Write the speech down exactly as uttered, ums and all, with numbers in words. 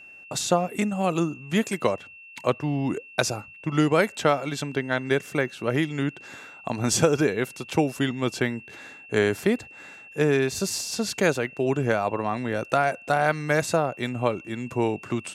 Og så er indholdet virkelig godt. Og du, altså, du løber ikke tør, ligesom dengang Netflix var helt nyt, og man sad der efter to film og tænkte, øh, fedt, øh, så, så skal jeg så ikke bruge det her abonnement mere. Der, der er masser af indhold inde på Pluto